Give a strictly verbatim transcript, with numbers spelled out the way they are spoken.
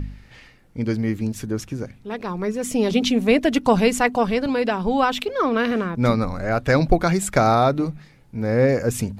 em dois mil e vinte, se Deus quiser. Legal, mas assim, a gente inventa de correr e sai correndo no meio da rua? Acho que não, né, Renato? Não, não, é até um pouco arriscado, né? Assim,